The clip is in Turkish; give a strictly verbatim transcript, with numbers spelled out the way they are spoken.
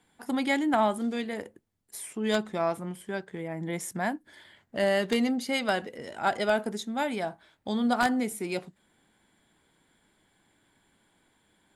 aklıma geldiğinde ağzım böyle suya akıyor, ağzımın suyu akıyor yani resmen. Ee, benim şey var, e, ev arkadaşım var ya, onun da annesi yapıp